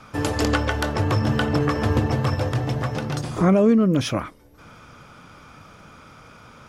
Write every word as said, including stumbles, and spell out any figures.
عناوين النشرة.